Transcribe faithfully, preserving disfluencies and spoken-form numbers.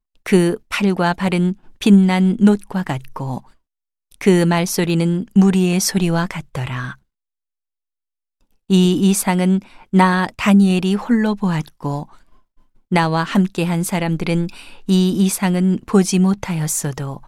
그 팔과 발은 빛난 놋과 같고 그 말소리는 무리의 소리와 같더라. 이 이상은 나 다니엘이 홀로 보았고 나와 함께한 사람들은 이 이상은 보지 못하였어도